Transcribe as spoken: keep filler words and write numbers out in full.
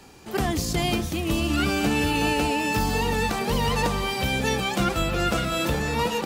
Προσέχει.